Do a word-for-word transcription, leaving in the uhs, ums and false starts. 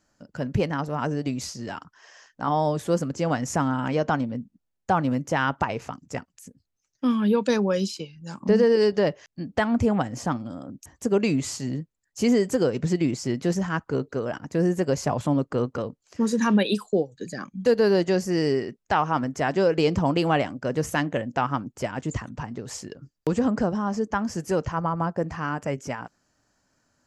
可能骗他说他是律师啊，然后说什么今天晚上啊要到你们到你们家拜访这样子。嗯，又被威胁这样。对对对对对，嗯，当天晚上呢，这个律师其实这个也不是律师，就是他哥哥啦，就是这个小松的哥哥，或是他们一伙的这样。对对对，就是到他们家，就连同另外两个，就三个人到他们家去谈判就是了。我觉得很可怕的是，当时只有他妈妈跟他在家，